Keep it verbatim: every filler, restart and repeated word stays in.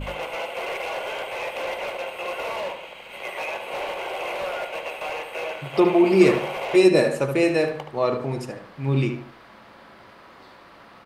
तो मूली है, सफेद है, सफेद है और पूंछ है, मूली।